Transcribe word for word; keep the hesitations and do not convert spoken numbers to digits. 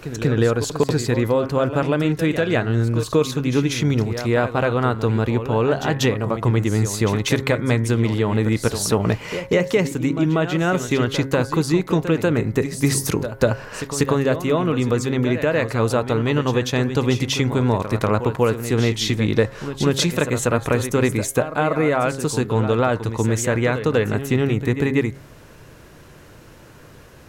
che nelle ore scorse si è rivolto al Parlamento italiano in un discorso di dodici minuti e ha paragonato Mariupol a Genova come dimensioni, circa mezzo milione di persone, e ha chiesto di immaginarsi una città così completamente distrutta. Secondo i dati ONU, l'invasione militare ha causato almeno novecentoventicinque morti tra la popolazione civile, una cifra che sarà presto rivista al rialzo secondo l'Alto Commissariato delle Nazioni Unite per i diritti